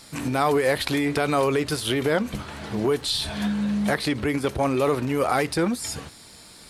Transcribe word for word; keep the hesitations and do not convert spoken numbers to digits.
Now we actually done our latest revamp, which actually brings upon a lot of new items.